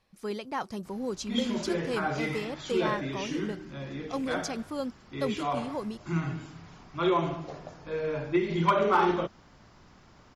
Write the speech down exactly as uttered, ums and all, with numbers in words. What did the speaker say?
với lãnh đạo thành phố Hồ Chí Minh trước thềm e vê ép pê a có hiệu lực. Ông Nguyễn Chánh Phương, Tổng thư ký Hội Mỹ